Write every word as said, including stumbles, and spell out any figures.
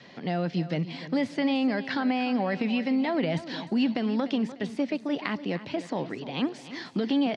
I don't know if you've been listening or coming, or if you've even noticed, we've been looking specifically at the epistle readings, looking at